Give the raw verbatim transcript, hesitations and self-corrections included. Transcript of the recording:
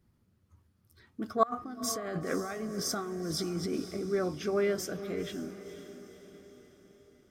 McLaughlin said that writing the song was easy, a real joyous occasion.